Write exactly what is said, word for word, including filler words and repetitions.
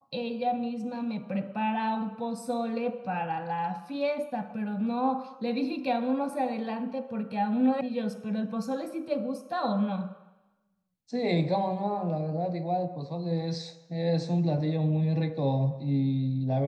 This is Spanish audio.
ella misma me prepara un pozole para la fiesta, pero no, le dije que aún no se adelante porque aún no de ellos, pero el pozole sí te gusta o no. Sí, cómo no, la verdad igual el pozole es, es un platillo muy rico y la